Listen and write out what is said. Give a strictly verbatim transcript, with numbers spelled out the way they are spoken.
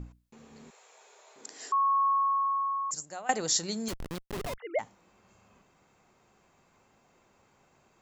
разговариваешь или нет?